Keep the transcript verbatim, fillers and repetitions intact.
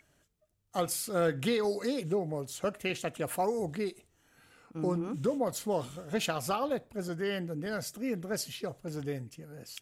als äh, G O E damals, heute heißt das ja V O G. Mhm. Und damals war Richard Sarlet Präsident und der ist dreiunddreißig Jahre Präsident gewesen.